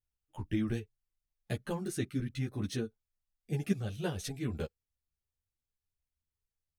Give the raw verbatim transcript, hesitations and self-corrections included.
കുട്ടിയുടെ അക്കൗണ്ട് സെക്യൂരിറ്റിയെക്കുറിച്ച് എനിക്ക് നല്ല ആശങ്കയുണ്ട്.